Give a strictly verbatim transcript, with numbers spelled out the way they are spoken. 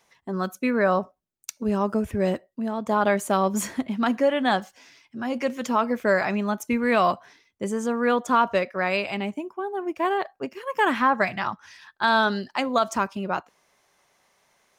And let's be real, we all go through it. We all doubt ourselves. Am I good enough? Am I a good photographer? I mean, let's be real. This is a real topic, right? And I think one that we gotta, we kind of gotta have right now. Um, I love talking about